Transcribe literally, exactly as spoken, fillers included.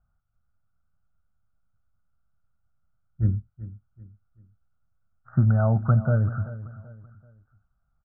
Sí, sí, sí, sí. Sí, me he dado cuenta de eso.